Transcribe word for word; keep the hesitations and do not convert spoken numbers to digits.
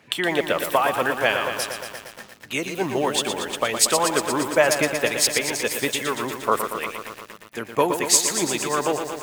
curing up to five hundred pounds. Get even more storage by installing the roof basket that expands to fit your roof perfectly. They're both extremely durable